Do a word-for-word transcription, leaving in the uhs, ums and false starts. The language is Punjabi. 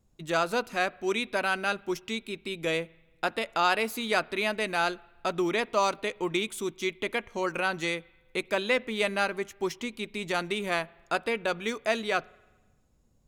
ਇਜਾਜ਼ਤ ਹੈ ਪੂਰੀ ਤਰ੍ਹਾਂ ਨਾਲ ਪੁਸ਼ਟੀ ਕੀਤੀ ਗਏ ਅਤੇ ਆਰਏਸੀ ਯਾਤਰੀਆਂ ਦੇ ਨਾਲ ਅਧੂਰੇ ਤੌਰ ਤੇ ਉਡੀਕ ਸੂਚੀ ਟਿਕਟ ਹੋਲਡਰਾਂ ਜੇ ਇਕੱਲੇ ਪੀਐੱਨਆਰ ਵਿੱਚ ਪੁਸ਼ਟੀ ਕੀਤੀ ਜਾਂਦੀ ਹੈ ਅਤੇ ਡਬਲਿਊਐੱਲ ਯਾਤ